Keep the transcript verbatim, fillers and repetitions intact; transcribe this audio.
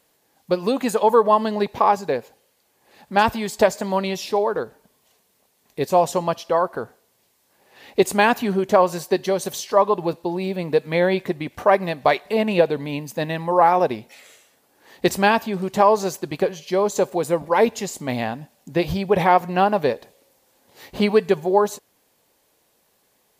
But Luke is overwhelmingly positive. Matthew's testimony is shorter. It's also much darker. It's Matthew who tells us that Joseph struggled with believing that Mary could be pregnant by any other means than immorality. It's Matthew who tells us that because Joseph was a righteous man, that he would have none of it. He would divorce